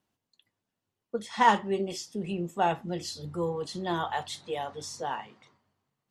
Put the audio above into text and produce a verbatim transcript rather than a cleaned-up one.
What had witnessed to him five minutes ago was now at the other side.